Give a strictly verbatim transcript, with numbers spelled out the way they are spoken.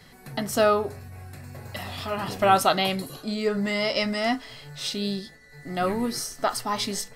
And so, I don't know how to pronounce that name, Ymir, Ymir, she knows. That's why she's